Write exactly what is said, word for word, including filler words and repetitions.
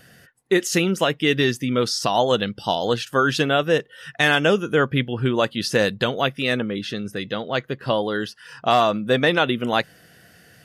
it seems like it is the most solid and polished version of it. And I know that there are people who, like you said, don't like the animations. They don't like the colors. Um, they may not even like